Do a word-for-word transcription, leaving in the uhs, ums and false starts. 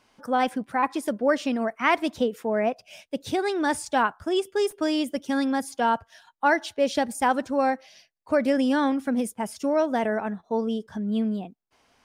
life who practice abortion or advocate for it. The killing must stop. Please, please, please, the killing must stop. Archbishop Salvatore Cordileone from his pastoral letter on Holy Communion.